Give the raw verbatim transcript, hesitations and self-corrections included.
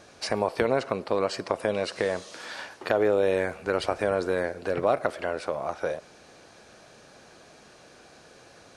Emociones con todas las situaciones que, que ha habido de, de las acciones de, del V A R, que al final eso hace